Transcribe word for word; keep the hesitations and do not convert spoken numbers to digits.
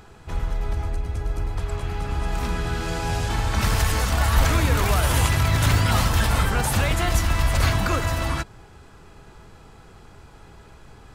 Frustrated? Good.